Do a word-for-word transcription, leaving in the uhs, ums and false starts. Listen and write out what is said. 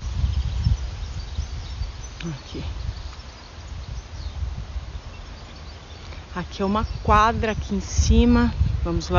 Aqui. Aqui é uma quadra aqui em cima. Vamos lá.